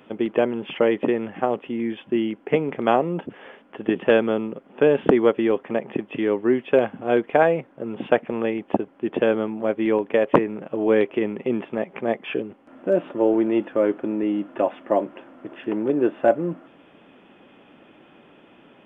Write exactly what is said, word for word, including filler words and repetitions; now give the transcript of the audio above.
I'll be demonstrating how to use the ping command to determine firstly whether you're connected to your router okay, and secondly to determine whether you're getting a working internet connection. First of all, we need to open the DOS prompt, which in Windows seven